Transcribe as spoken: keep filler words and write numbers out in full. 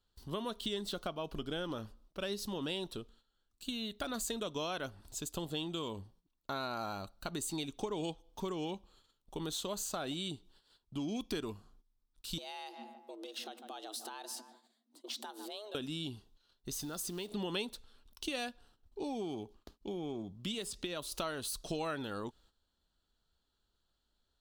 Vamos aqui, antes de acabar o programa, para esse momento que tá nascendo agora. Vocês estão vendo a cabecinha, ele coroou, coroou, começou a sair do útero, que é o Big Shot Pod All Stars. A gente tá vendo ali esse nascimento no momento, que é o, o B S P All Stars Corner.